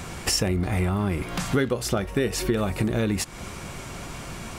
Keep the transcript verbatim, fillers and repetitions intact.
Same A I. Robots like this feel like an early